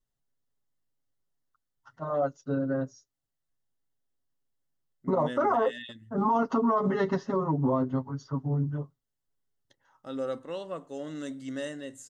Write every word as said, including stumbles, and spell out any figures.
Ah, Celeste. No, però è Nemmeno. molto probabile che sia uruguagio a questo punto. Allora, prova con Gimenez